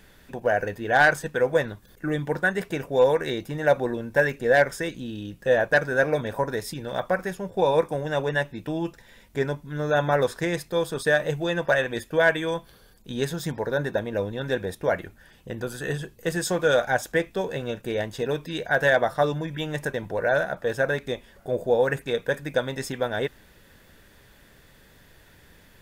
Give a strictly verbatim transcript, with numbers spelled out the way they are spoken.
para retirarse, pero bueno, lo importante es que el jugador eh, tiene la voluntad de quedarse y tratar de dar lo mejor de sí, ¿no? Aparte es un jugador con una buena actitud, que no, no da malos gestos, o sea, es bueno para el vestuario y eso es importante también, la unión del vestuario. Entonces es, ese es otro aspecto en el que Ancelotti ha trabajado muy bien esta temporada, a pesar de que con jugadores que prácticamente se iban a ir.